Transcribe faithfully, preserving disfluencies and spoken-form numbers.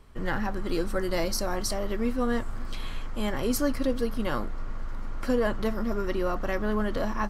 did not have a video for today, so I decided to refilm it. And I easily could have, like, you know, put a different type of video up, but I really wanted to have